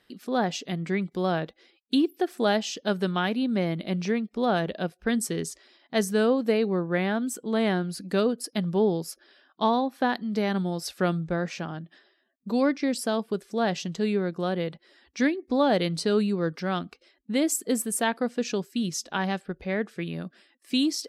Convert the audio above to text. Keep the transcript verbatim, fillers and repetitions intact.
eat flesh and drink blood. Eat the flesh of the mighty men and drink blood of princes, as though they were rams, lambs, goats, and bulls, all fattened animals from Bashan. Gorge yourself with flesh until you are glutted. Drink blood until you are drunk. This is the sacrificial feast I have prepared for you. Feast